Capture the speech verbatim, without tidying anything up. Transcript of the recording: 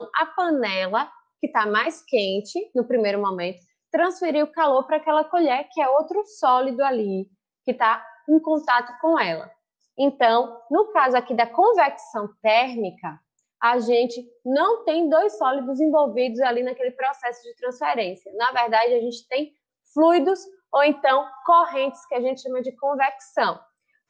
a panela, que está mais quente no primeiro momento, transferir o calor para aquela colher, que é outro sólido ali, que está em contato com ela. Então, no caso aqui da convecção térmica, a gente não tem dois sólidos envolvidos ali naquele processo de transferência. Na verdade, a gente tem fluidos ou então correntes, que a gente chama de convecção.